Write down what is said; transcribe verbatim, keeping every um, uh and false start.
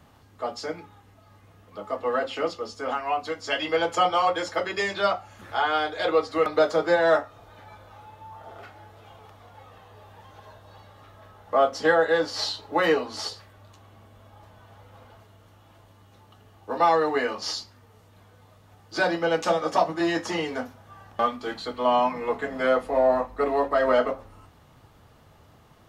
Cutson. A couple of red shirts, but still hang on to it. Teddy Middleton now. This could be danger. And Edwards doing better there. But here is Wales. Romario Wales. Teddy Middleton at the top of the eighteen. And takes it long, looking there for good work by Webb.